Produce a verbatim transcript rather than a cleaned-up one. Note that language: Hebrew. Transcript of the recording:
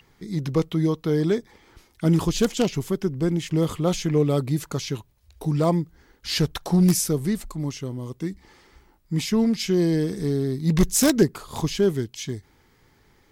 ההתבטאויות האלה. אני חושב שהשופטת בייניש לא יכלה שלא להגיב כאשר כולם שתקו מסביב, כמו שאמרתי, משום שהיא בצדק חושבת